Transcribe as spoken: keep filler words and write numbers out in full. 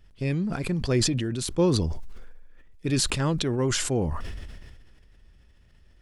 Him I can place at your disposal. It is Count de Rochefort.